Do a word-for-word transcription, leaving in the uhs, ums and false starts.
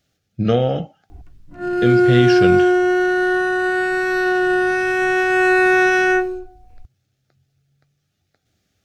nor impatient.